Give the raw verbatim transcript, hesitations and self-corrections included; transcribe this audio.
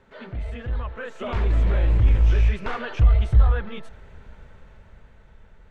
Si nemá predstavy sme, že si známe články stavebníc.